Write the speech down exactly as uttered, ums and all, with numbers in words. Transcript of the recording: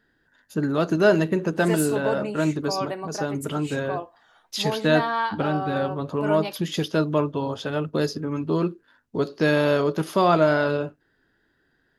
في الوقت ده انك انت ze تعمل آه، swobodnych براند szkoł باسمك، مثلا demokratyckich براند szkoł. تيشيرتات، Można براند e, بنطلونات، bronić في تيشيرتات برضه شغال كويس اليومين دول، وت... وترفعه على